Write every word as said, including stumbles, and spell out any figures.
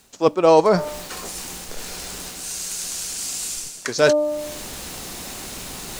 Flip it over. Because that's